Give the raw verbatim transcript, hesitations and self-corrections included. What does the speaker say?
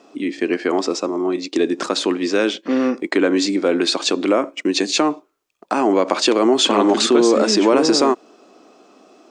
il fait référence à sa maman, il dit qu'il a des traces sur le visage mmh. et que la musique va le sortir de là. Je me dis tiens, ah on va partir vraiment sur ah, un morceau passé, assez voilà, vois, c'est ça.